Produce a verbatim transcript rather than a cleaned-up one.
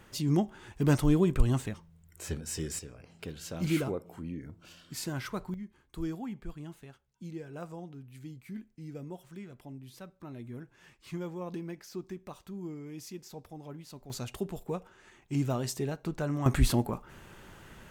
Effectivement, eh ben, ton héros, il peut rien faire. C'est, c'est, c'est vrai. Quel, c'est un il choix couillu. C'est un choix couillu. Ton héros, il peut rien faire. Il est à l'avant de, du véhicule et il va morfler, il va prendre du sable plein la gueule. Il va voir des mecs sauter partout, euh, essayer de s'en prendre à lui sans qu'on sache trop pourquoi. Et il va rester là totalement impuissant, quoi.